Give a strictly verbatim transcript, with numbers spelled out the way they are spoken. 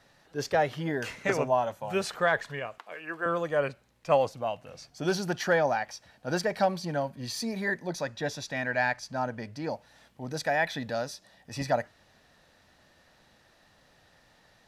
This guy here is a lot of fun. This cracks me up. You really got to tell us about this. So this is the trail axe. Now this guy comes, you know, you see it here, it looks like just a standard axe, not a big deal. But what this guy actually does is he's got a